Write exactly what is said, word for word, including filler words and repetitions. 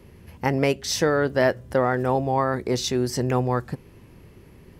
and make sure that there are no more issues and no more